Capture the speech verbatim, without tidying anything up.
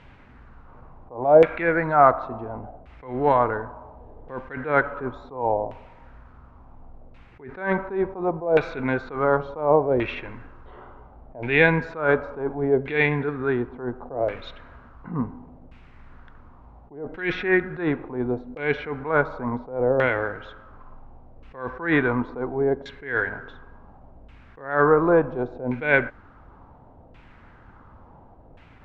for life-giving oxygen, for water, for productive soil. We thank Thee for the blessedness of our salvation and the insights that we have gained of Thee through Christ. We appreciate deeply the special blessings that are ours, for freedoms that we experience, for our religious and baptismal